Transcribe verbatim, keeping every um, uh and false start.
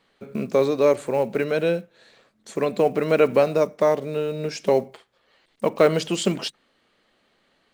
Não estás a dar, foram a primeira, foram então a primeira banda a estar no- nos top. Ok, mas tu sempre